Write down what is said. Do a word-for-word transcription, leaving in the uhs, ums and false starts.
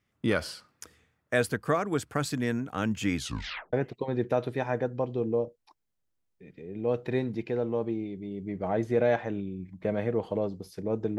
Yes. As the crowd was pressing in on Jesus, حاجات الكوميدي بتاعته فيها حاجات برضو اللي هو اللي هو ترندي كده اللي هو بي بي بيبقى عايز يريح الجماهير وخلاص، بس الواد اللي